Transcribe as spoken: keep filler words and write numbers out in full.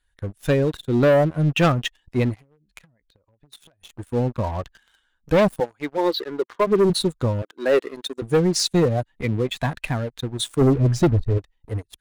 had failed to learn and judge the inherent character of his flesh before God. Therefore he was, in the providence of God, led into the very sphere in which that character was fully exhibited in its